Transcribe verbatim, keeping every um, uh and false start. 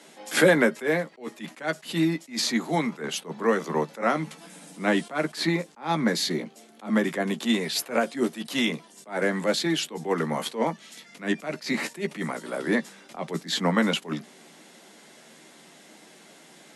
Φαίνεται ότι κάποιοι εισηγούνται στον πρόεδρο Τραμπ να υπάρξει άμεση αμερικανική στρατιωτική παρέμβαση στον πόλεμο αυτό, να υπάρξει χτύπημα δηλαδή από τις Ηνωμένες Πολιτείες